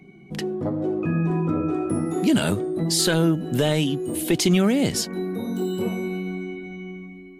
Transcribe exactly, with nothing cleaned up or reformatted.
You know, so they fit in your ears.